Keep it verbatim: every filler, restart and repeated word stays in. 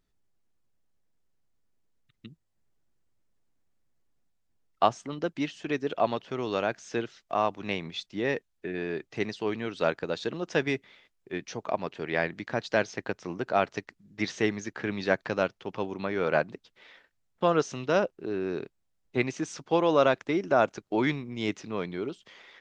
Aslında bir süredir amatör olarak sırf aa bu neymiş diye e, tenis oynuyoruz arkadaşlarımla. Tabii e, çok amatör, yani birkaç derse katıldık, artık dirseğimizi kırmayacak kadar topa vurmayı öğrendik. Sonrasında e, tenisi spor olarak değil de artık oyun niyetini oynuyoruz.